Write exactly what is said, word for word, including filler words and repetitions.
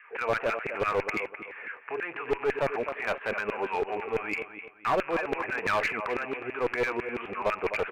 trvať asi dva roky. Po tejto dobe sa funkcia semenovozov obnoví, alebo je možné ďalším podaním hydrogélu znova dočasne